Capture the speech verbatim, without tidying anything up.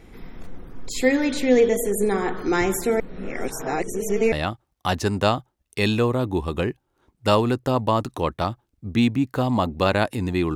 Truly, truly, this is not my story. Ajanta, Ellora ഗുഹകൾ, ദൗലതാബാദ് കോട്ട, ബീബി കാ മക്ബാര എന്നിവയുള്ള